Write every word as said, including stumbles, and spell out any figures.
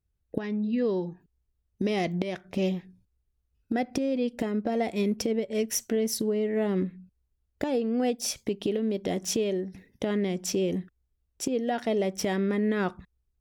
Kwan yo me adekke ma teri Kampala Entebbe expressway ram. Ka ingwec pi kilomita acel ton acel ci ilokke lacam manok